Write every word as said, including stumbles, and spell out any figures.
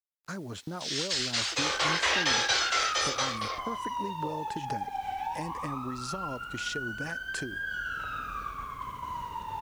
I was not well last week and faded, but I am perfectly well today, and am resolved to show that too.